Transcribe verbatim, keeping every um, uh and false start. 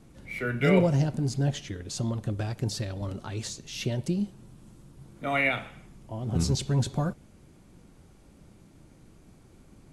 Sure do. Then what happens next year? Does someone come back and say, I want an ice shanty? Oh, yeah. On Hudson mm. Springs Park?